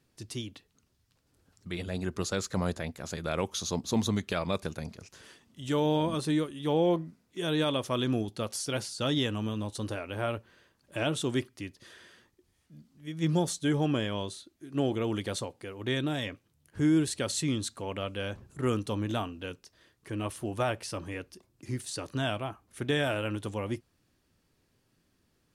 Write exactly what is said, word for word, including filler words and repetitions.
till tid. Det blir en längre process kan man ju tänka sig där också, som, som så mycket annat helt enkelt. Ja, alltså jag, jag är i alla fall emot att stressa genom något sånt här. Det här är så viktigt. Vi, vi måste ju ha med oss några olika saker. Och det ena är, hur ska synskadade runt om i landet kunna få verksamhet hyfsat nära? För det är en av våra viktiga.